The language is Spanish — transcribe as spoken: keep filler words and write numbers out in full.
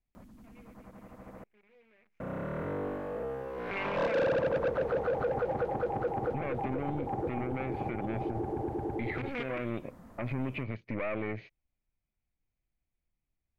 No, Tulum, Tulum es hermoso. Y justo han- hacen muchos festivales.